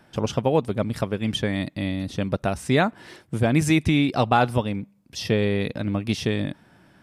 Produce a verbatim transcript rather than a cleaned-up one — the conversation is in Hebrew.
שלוש חברות וגם מחברים ש, שהם בתעשייה, ואני זיהיתי ארבעה דברים שאני מרגיש